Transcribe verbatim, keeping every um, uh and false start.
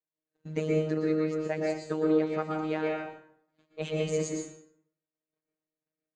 dentro de nuestra historia familiar. En ese